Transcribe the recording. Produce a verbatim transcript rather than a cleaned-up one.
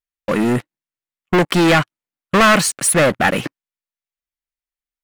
Oy. Lukija Lars Svedberg.